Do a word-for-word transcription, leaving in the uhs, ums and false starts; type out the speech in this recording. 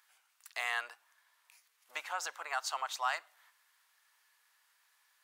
And because they're putting out so much light,